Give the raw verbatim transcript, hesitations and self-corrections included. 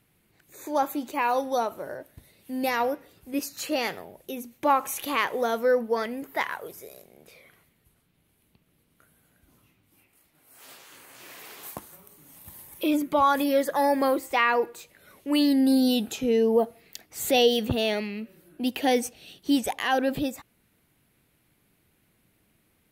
Fluffy Cow Lover. Now this channel is Box Cat Lover one thousand. His body is almost out. We need to save him because he's out of his